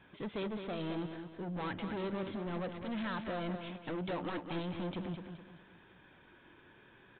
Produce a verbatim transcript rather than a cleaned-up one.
to stay the same. We want to be able to know what's going to happen, and we don't want anything to be